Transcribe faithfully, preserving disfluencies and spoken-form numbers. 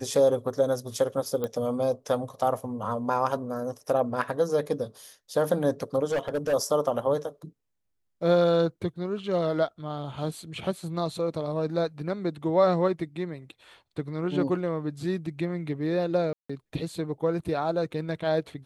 تشارك وتلاقي ناس بتشارك نفس الاهتمامات، ممكن تعرف مع مع واحد مع انت تلعب معاه حاجات زي كده. شايف ان التكنولوجيا والحاجات دي اثرت على هوايتك؟ أه التكنولوجيا لا، ما حاسس مش حاسس انها اثرت على هوايتي، لا دي نمت جواها هوايه الجيمنج. التكنولوجيا مم. كل ما بتزيد الجيمنج بيعلى، بتحس بكواليتي اعلى كانك قاعد في